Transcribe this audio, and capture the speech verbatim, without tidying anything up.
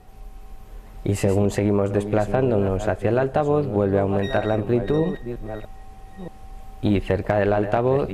Y según seguimos desplazándonos hacia el altavoz, vuelve a aumentar la amplitud y cerca del altavoz